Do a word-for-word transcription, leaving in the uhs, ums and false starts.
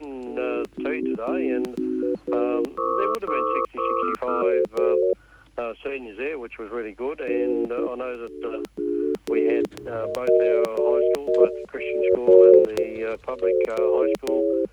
Uh, two today, and um, there would have been sixty, sixty-five uh, uh, seniors there, which was really good. And uh, I know that uh, we had uh, both our high schools, both the Christian school and the uh, public uh, high school,